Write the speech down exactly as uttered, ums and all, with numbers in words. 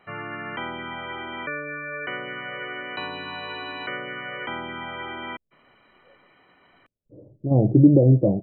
Não, tudo bem então.